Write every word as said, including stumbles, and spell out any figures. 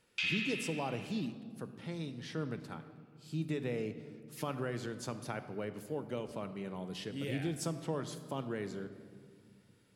He gets a lot of heat for paying Sherman time. He did a fundraiser in some type of way before GoFundMe and all this shit, but yeah. he did some towards fundraiser.